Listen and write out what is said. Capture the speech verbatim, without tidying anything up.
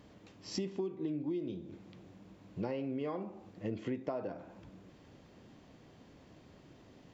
Seafood Linguine, Naengmyeon and Fritada.